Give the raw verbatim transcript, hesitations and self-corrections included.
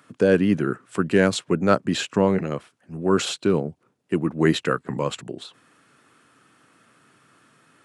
that either, for gas would not be strong enough, and worse still, it would waste our combustibles.